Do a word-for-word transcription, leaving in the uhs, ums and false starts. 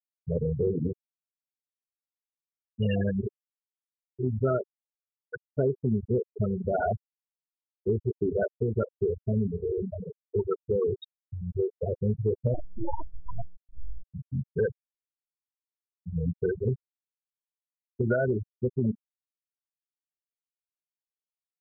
And we've got a Tyson Zip coming back. Basically, that fills up to a centimeter and then it overflows and goes back into the top. Good. And then thirty. So that is looking